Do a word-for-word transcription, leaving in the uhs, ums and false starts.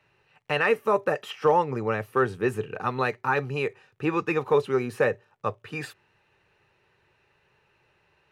And I felt that strongly when I first visited. I'm like, I'm here. People think of Costa Rica, like you said, a peaceful